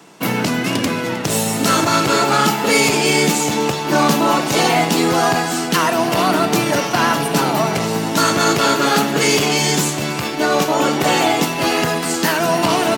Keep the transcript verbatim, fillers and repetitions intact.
Mama, mama, please, no more tenuous. I don't wanna be a pop star. Mama, mama, please, no more legs. I don't wanna